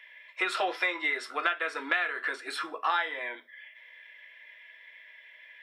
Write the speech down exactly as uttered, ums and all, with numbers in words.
His whole thing is, well, that doesn't matter because it's who I am.